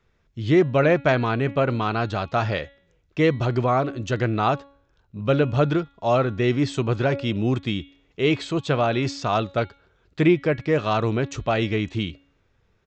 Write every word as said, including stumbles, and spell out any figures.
یہ بڑے پیمانے پر مانا جاتا ہے کہ بھگوان جگن ناتھ، بلبھدر اور دیوی سبھدرا کی مورتی ایک سو چوالیس سال تک تریکٹ کے غاروں میں چھپائی گئی تھی۔